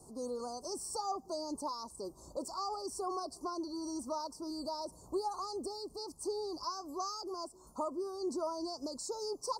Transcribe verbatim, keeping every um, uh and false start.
Gatorland is so fantastic. It's always so much fun to do these vlogs for you guys. We are on day fifteen of Vlogmas. Hope you're enjoying it. Make sure you check